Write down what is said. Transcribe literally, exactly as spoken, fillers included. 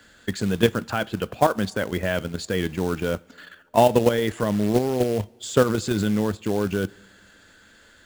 and the different types of departments that we have in the state of Georgia, all the way from rural services in North Georgia